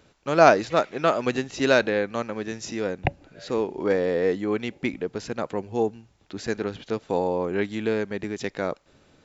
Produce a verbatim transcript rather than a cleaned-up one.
no lah it's not not emergency lah the non-emergency one. So where you only pick the person up from home to send to the hospital for regular medical check-up.